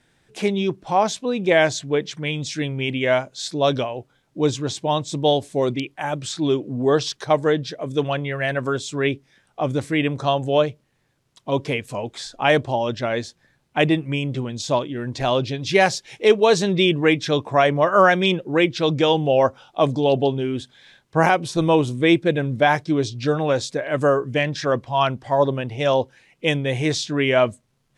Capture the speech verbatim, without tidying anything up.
Can you possibly guess which mainstream media sluggo was responsible for the absolute worst coverage of the one-year anniversary of the Freedom Convoy? Okay, folks, I apologize. I didn't mean to insult your intelligence. Yes, it was indeed Rachel Crymore, or I mean Rachel Gilmore of Global News, perhaps the most vapid and vacuous journalist to ever venture upon Parliament Hill in the history of